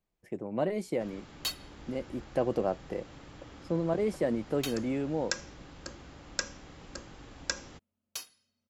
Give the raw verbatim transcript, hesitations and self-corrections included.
ですけど、マレーシアに、ね、行ったことがあって、そのマレーシアに行った時の理由も